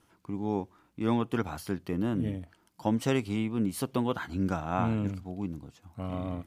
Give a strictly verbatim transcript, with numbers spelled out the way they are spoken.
그리고 이런 것들을 봤을 때는 예. 검찰의 개입은 있었던 것 아닌가 음. 이렇게 보고 있는 거죠. 아,